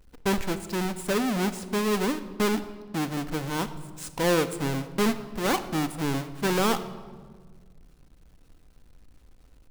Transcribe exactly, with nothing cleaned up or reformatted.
interest in some useful work, and even perhaps scolds him and threatens him for not